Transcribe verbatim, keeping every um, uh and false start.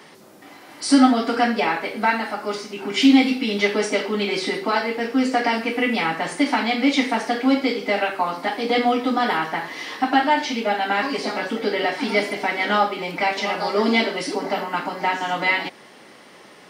Sono molto cambiate. Vanna fa corsi di cucina e dipinge questi alcuni dei suoi quadri, per cui è stata anche premiata. Stefania invece fa statuette di terracotta ed è molto malata. A parlarci di Vanna Marchi e soprattutto della figlia Stefania Nobile, in carcere a Bologna dove scontano una condanna a nove anni